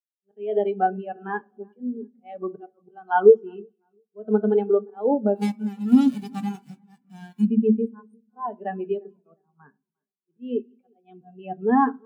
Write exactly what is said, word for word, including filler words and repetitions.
ya dari Mbak Mirna mungkin kayak beberapa bulan lalu sih. Buat teman-teman yang belum tahu, Mbak Mirna ini di divisi sastra Gramedia Pusaka Utama. Jadi katanya Mbak Mirna